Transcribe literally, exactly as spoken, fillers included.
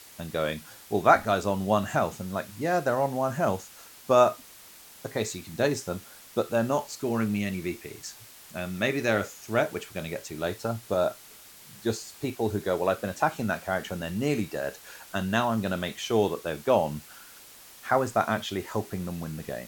and going, well, that guy's on one health. And like, yeah, they're on one health, but okay, so you can daze them, but they're not scoring me any V Ps. And maybe they're a threat, which we're going to get to later, but just people who go, well, I've been attacking that character and they're nearly dead, and now I'm going to make sure that they're gone. How is that actually helping them win the game?